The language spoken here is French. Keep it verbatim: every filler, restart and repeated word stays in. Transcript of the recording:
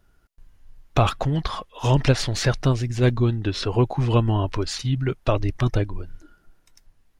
Par contre, remplaçons certains hexagones de ce recouvrement impossible par des pentagones.